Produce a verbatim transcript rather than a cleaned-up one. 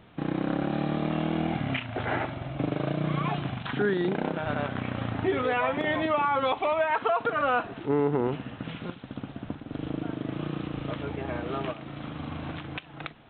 Three. You know me and you are going to mm-hmm.